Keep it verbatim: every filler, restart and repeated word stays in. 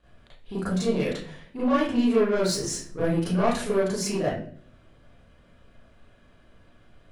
He continued, "You might leave your roses where he cannot fail to see them."